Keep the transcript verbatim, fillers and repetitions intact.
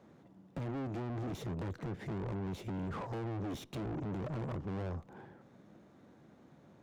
Every game is a battlefield on which he honed his skill in the art of war.